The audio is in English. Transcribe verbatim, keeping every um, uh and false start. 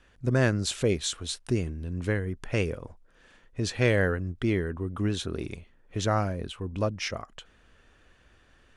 The man's face was thin and very pale. His hair and beard were grizzly. His eyes were bloodshot.